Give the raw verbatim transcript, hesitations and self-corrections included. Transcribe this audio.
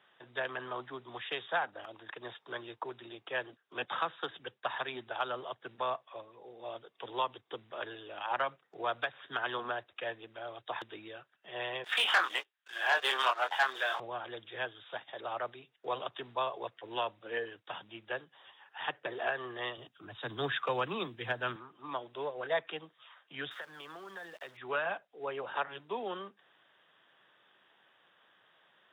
دائما موجود مشي سعدة عند كنيستنا اليكود اللي كان متخصص بالتحريض على الأطباء وطلاب الطب العرب وبث معلومات كاذبة وتحضية. في حملة، هذه المرة الحملة هو على الجهاز الصحي العربي والأطباء والطلاب تحديدا. حتى الآن ما سنوش قوانين بهذا الموضوع، ولكن يسممون الأجواء ويحرضون